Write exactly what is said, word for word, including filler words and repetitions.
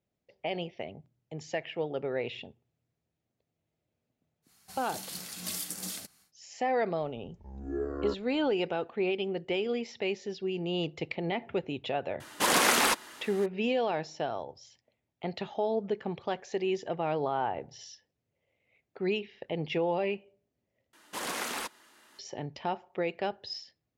anything in sexual liberation. But ceremony is really about creating the daily spaces we need to connect with each other, to reveal ourselves, and to hold the complexities of our lives. Grief and joy, and tough breakups,